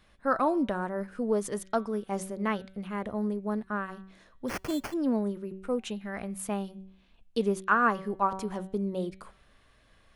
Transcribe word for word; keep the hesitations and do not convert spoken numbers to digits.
Her own daughter, who was as ugly as the night and had only one eye, was continually reproaching her and saying, "It is I who ought to have been made queen."